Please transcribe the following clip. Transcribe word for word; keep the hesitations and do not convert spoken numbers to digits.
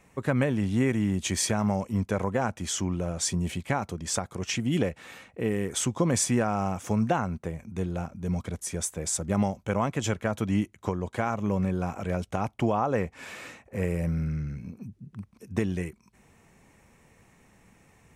Cammelli, ieri ci siamo interrogati sul significato di sacro civile e su come sia fondante della democrazia stessa. Abbiamo però anche cercato di collocarlo nella realtà attuale ehm, delle